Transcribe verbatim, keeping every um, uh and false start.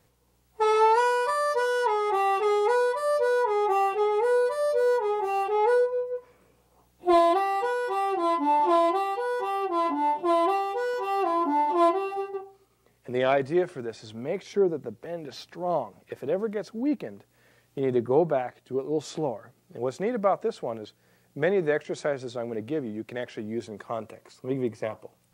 And the idea for this is make sure that the bend is strong. If it ever gets weakened, you need to go back, do it a little slower. And what's neat about this one is many of the exercises I'm going to give you, you can actually use in context. Let me give you an example.